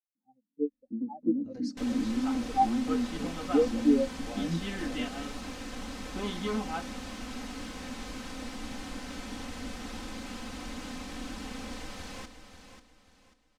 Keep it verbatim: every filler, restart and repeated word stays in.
和其中的万国以七日变安。所以耶和华